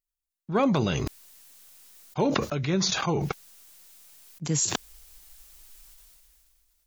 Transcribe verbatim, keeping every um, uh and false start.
rumbling, hope against hope. Dis